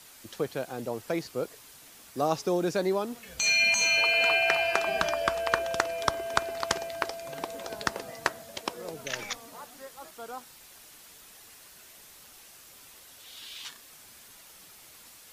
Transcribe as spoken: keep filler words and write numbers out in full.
Twitter and on Facebook. Last orders, anyone? Well done. That's it, that's better.